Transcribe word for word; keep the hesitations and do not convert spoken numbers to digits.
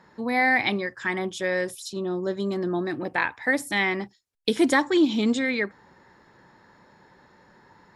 where and you're kind of just, you know, living in the moment with that person, it could definitely hinder your